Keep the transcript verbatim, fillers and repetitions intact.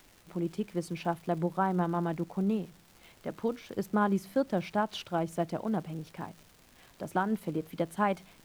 Politikwissenschaftler Bouraima Mamadou Koné. Der Putsch ist Malis vierter Staatsstreich seit der Unabhängigkeit. Das Land verliert wieder Zeit,